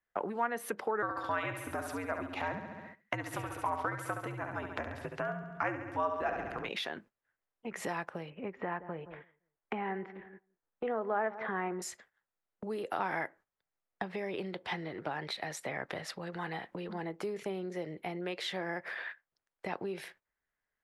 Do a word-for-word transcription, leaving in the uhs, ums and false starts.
we want to support our clients the best way that we can. And if someone's offering something that might benefit them, I love that information. Exactly, exactly. And, you know, a lot of times we are a very independent bunch as therapists. We want to we want to do things and, and make sure that we've